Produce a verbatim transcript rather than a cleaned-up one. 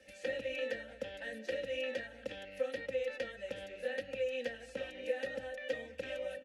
Selena, Angelina, front page, my next news and Lena. Some girl hot, don't care what